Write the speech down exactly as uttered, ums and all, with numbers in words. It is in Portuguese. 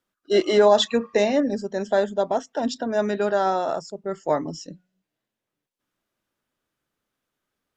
E, e eu acho que o tênis, o tênis vai ajudar bastante também a melhorar a sua performance.